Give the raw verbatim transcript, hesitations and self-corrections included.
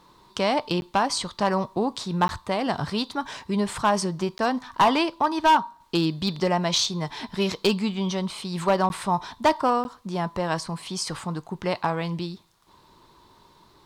quai et pas sur talons hauts qui martèlent, rythme, une phrase détonne, allez, on y va! Et bip de la machine, rire aigu d'une jeune fille, voix d'enfant, d'accord, dit un père à son fils sur fond de couplet R and B.